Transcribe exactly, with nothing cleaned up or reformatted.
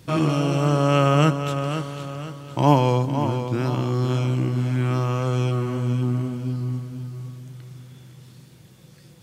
آمدن.